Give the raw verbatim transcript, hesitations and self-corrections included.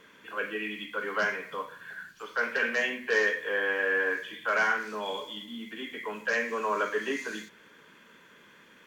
i Cavalieri di Vittorio Veneto. Sostanzialmente eh, ci saranno i libri che contengono la bellezza di